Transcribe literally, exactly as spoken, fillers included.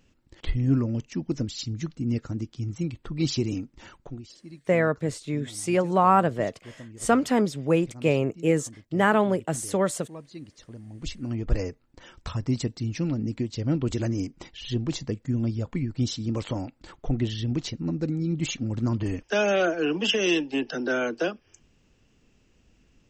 Therapists, you see a lot of it. Sometimes weight gain is not only a source of